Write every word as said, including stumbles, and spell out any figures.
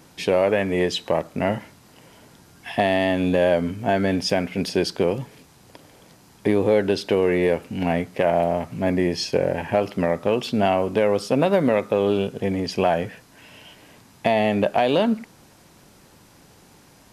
Shard and his partner, and um, I'm in San Francisco. You heard the story of Mike uh, and his uh, health miracles. Now there was another miracle in his life, and I learned